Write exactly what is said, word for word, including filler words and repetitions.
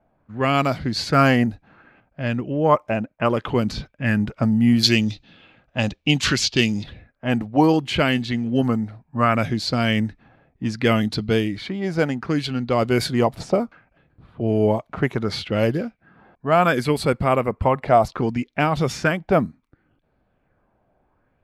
Rana Hussain, and what an eloquent and amusing and interesting and world-changing woman Rana Hussain is going to be. She is an Inclusion and Diversity Officer for Cricket Australia. Rana is also part of a podcast called The Outer Sanctum.